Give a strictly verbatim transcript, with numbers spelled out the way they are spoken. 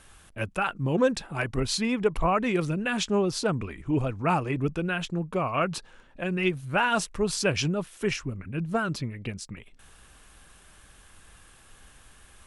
At that moment I perceived a party of the National Assembly who had rallied with the National Guards, and a vast procession of fishwomen advancing against me.